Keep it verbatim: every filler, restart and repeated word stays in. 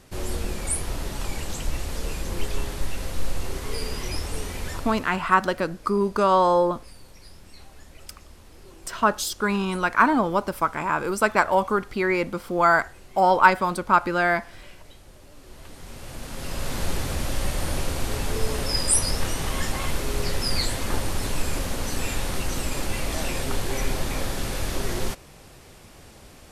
Point I had like a Google touchscreen, like I don't know what the fuck I have. It was like that awkward period before all iPhones were popular.